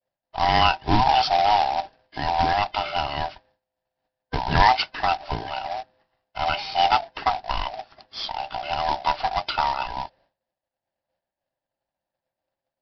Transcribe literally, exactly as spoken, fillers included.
Uh, who is now you want to have a large print volume and a heated print mouth so you can handle different material.